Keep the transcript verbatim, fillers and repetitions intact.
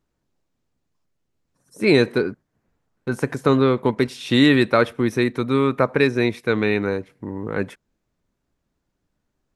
Sim, é t- essa questão do competitivo e tal, tipo, isso aí tudo tá presente também, né? Tipo, a